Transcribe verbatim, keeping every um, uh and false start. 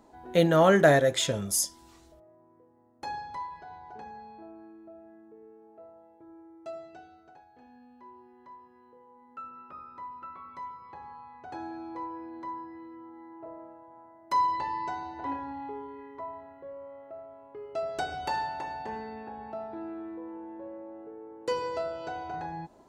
in all directions.